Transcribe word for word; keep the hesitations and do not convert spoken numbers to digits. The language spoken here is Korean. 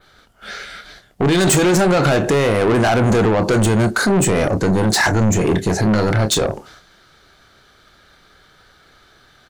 우리는 죄를 생각할 때 우리 나름대로 어떤 죄는 큰 죄, 어떤 죄는 작은 죄 이렇게 생각을 하죠.